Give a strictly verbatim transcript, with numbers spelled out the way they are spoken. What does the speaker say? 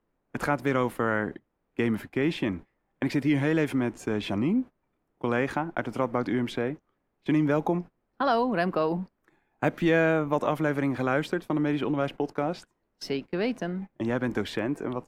Het gaat weer over gamification. En ik zit hier heel even met uh, Janine, collega uit het Radboud U M C. Janine, welkom. Hallo, Remco. Heb je wat afleveringen geluisterd van de Medisch Onderwijs podcast? Zeker weten. En jij bent docent. En wat